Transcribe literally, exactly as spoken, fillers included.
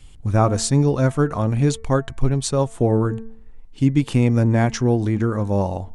Without a single effort on his part to put himself forward, he became the natural leader of all.